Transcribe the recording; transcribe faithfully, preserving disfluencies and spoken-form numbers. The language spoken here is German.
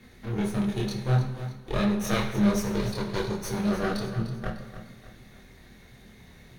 wurde von Kritikern, die eine zeitgenössische Interpretation erwarteten,